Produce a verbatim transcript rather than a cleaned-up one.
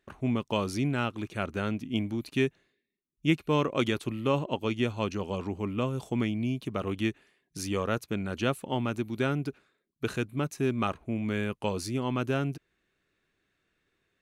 مرحوم قاضی نقل کردند این بود که یک بار آیت الله آقای حاج آقا روح الله خمینی که برای زیارت به نجف آمده بودند به خدمت مرحوم قاضی آمدند